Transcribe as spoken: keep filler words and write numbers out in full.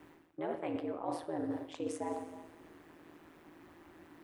No thank you, I'll swim, she said.